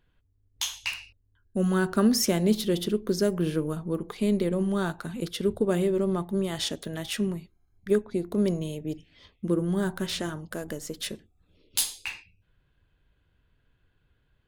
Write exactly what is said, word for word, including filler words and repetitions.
Omwaka musya n'ekiro kirikujaguzibwa burikuhendera omwaka ekirikubaho ebiro makumi ashatu na kimwe by'okwikumi n'ebiri buri mwaka shaaha mukaaga z'ekiro.